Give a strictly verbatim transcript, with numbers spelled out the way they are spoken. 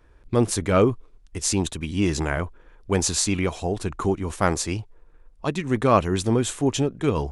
Months ago, it seems to be years now, when Cecilia Holt had caught your fancy, I did regard her as the most fortunate girl.